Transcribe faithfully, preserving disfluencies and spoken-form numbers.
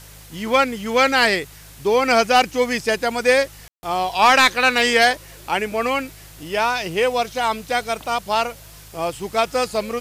even even आहे दोन हजार चोवीस याच्यामध्ये ऑड आकडा नाही आहे आणि म्हणून या हे वर्ष आमच्याकरता फार सुखाचं समृद्ध